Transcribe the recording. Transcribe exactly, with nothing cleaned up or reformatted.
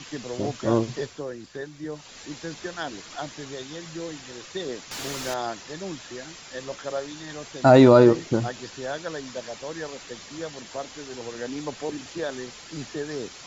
que provoca uh-huh. estos incendios intencionales. Antes de ayer yo ingresé una denuncia en los carabineros ahí va, ahí va. a que se haga la indagatoria respectiva por parte de los organismos policiales y se dé